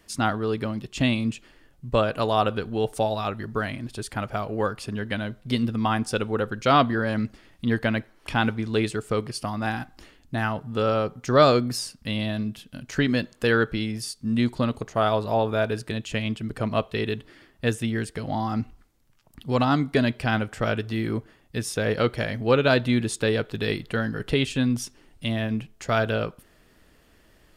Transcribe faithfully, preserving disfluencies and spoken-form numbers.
It's not really going to change, but a lot of it will fall out of your brain. It's just kind of how it works. And you're going to get into the mindset of whatever job you're in, and you're going to kind of be laser focused on that. Now, the drugs and treatment therapies, new clinical trials, all of that is going to change and become updated as the years go on. What I'm going to kind of try to do is say, okay, what did I do to stay up to date during rotations, and try to